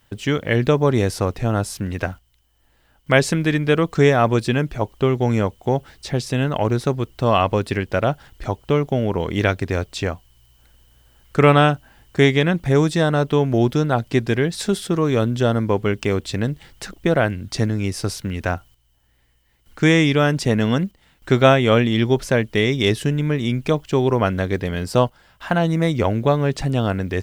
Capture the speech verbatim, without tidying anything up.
주 엘더버리에서 태어났습니다. 말씀드린 대로 그의 아버지는 벽돌공이었고 찰스는 어려서부터 아버지를 따라 벽돌공으로 일하게 되었지요. 그러나 그에게는 배우지 않아도 모든 악기들을 스스로 연주하는 법을 깨우치는 특별한 재능이 있었습니다. 그의 이러한 재능은 그가 열일곱 살 때에 예수님을 인격적으로 만나게 되면서 하나님의 영광을 찬양하는 데